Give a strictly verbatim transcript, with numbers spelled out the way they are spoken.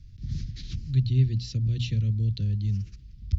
к девять собачья работа один